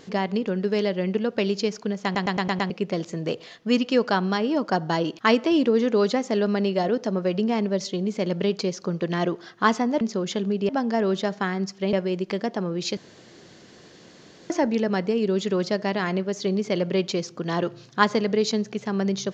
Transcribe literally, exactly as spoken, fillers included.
గారిని రెండు వేల రెండులో పెళ్లి చేసుకున్న సంగతి తెలిసిందే. వీరికి ఒక అమ్మాయి, ఒక అబ్బాయి. అయితే ఈ రోజు రోజా సెల్వమణి గారు తమ వెడ్డింగ్ యానివర్సరీని సెలబ్రేట్ చేసుకుంటున్నారు. ఆ సందర్భంగా సోషల్ మీడియా రోజా ఫ్యాన్స్ ఫ్రెండ్ వేదికగా తమ విషయ సభ్యుల మధ్య ఈ రోజు రోజా గారు యానివర్సరీని సెలబ్రేట్ చేసుకున్నారు. ఆ సెలబ్రేషన్స్ కి సంబంధించిన